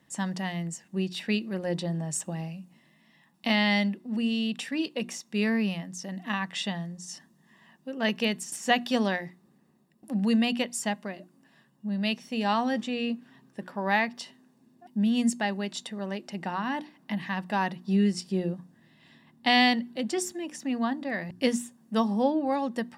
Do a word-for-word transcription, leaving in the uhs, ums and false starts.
sometimes we treat religion this way. And we treat experience and actions like it's secular. We make it separate. We make theology the correct means by which to relate to God and have God use you. And it just makes me wonder, is the whole world dep-